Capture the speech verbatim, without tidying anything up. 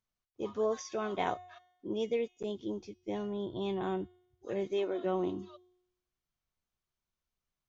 They both stormed out, neither thinking to fill me in on where they were going.